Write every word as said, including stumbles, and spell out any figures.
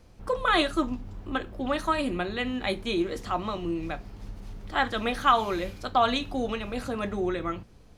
ก็ไม่คือมันกูไม่ค่อยเห็นมันเล่นไอจีด้วยซ้ำอะมึงแบบถ้าจะไม่เข้าเลยสตอรี่กูมันยังไม่เคยมาดูเลยมั้ง